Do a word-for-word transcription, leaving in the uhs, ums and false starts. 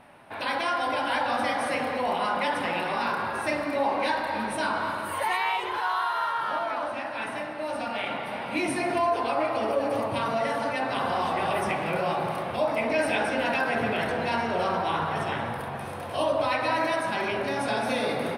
大家講嘅大家講聲勝過啊！一齊講啊！勝過一二三，勝過！好，有請埋星哥上嚟。咦，星哥同阿 Rico 都好合拍喎，一黑一白喎，又係情侶喎。好，影張相先啦，交俾佢埋中間呢度啦，好嘛？一齊。好，大家一齊影張相先。